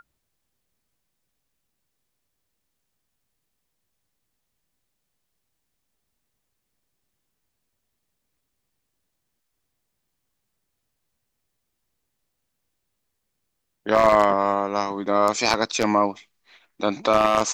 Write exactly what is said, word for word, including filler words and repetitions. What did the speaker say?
يا لهوي، ده في حاجات ياما أوي. ده انت